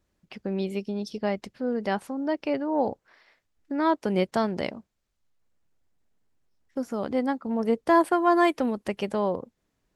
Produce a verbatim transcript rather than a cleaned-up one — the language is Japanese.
結局水着に着替えてプールで遊んだけど、その後寝たんだよ。そうそう。で、なんかもう絶対遊ばないと思ったけど、